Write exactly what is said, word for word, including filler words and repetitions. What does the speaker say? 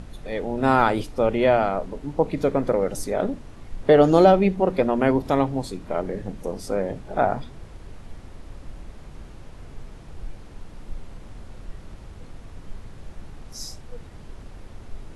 eh, una historia un poquito controversial, pero no la vi porque no me gustan los musicales, entonces, ah,